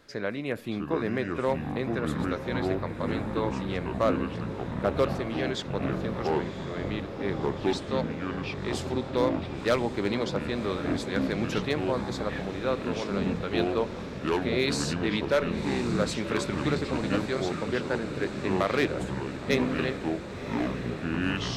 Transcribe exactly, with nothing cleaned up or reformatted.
En la línea cinco de metro entre las estaciones de Campamento y Empalme, catorce millones cuatrocientos veintinueve mil euros. Esto es fruto de algo que venimos haciendo desde hace mucho tiempo, antes en la comunidad, luego en el ayuntamiento, que es evitar que las infraestructuras de comunicación se conviertan entre, en barreras entre